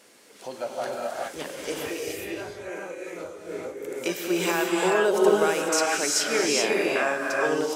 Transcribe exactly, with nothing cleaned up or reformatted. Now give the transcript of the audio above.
Hold that back. Yeah. If we, if we have all of the right criteria and all of